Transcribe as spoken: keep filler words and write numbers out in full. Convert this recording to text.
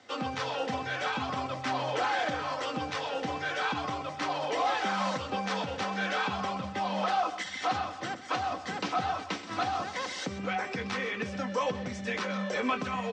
Back again, it's the Roadies digger in my dome.